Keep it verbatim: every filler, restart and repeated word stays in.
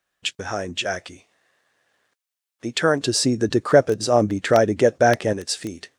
behind Jackie. He turned to see the decrepit zombie try to get back on its feet.